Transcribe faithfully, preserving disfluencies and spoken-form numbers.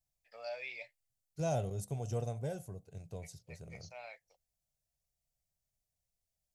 todavía. Claro, es como Jordan Belfort, entonces, pues, hermano. Exacto.